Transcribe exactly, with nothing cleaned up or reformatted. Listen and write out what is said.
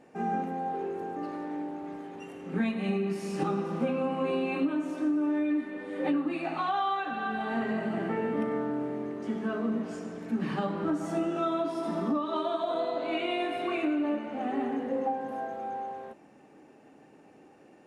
Bringing something we must learn, and we are led to those who help us most grow if we let them.